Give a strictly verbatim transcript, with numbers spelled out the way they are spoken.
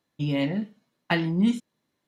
Miguel, al inicio